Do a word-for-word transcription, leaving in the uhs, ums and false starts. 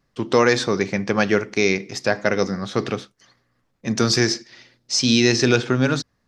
tutores o de gente mayor que esté a cargo de nosotros. Entonces, si desde los primeros